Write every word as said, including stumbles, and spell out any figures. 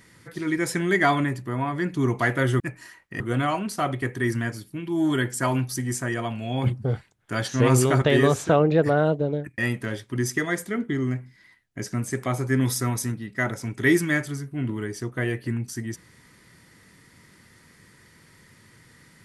Aquilo ali tá sendo legal, né? Tipo, é uma aventura. O pai tá jogando, é, jogando, ela não sabe que é três metros de fundura, que se ela não conseguir sair, ela morre. Então acho que na Sem nossa não tem cabeça. noção de nada, né? É, então acho que por isso que é mais tranquilo, né? Mas quando você passa a ter noção, assim, que, cara, são três metros de fundura, e se eu cair aqui e não conseguir